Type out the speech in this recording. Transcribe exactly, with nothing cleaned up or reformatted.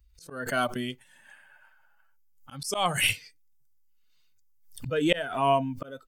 for a copy, I'm sorry. But yeah, um, but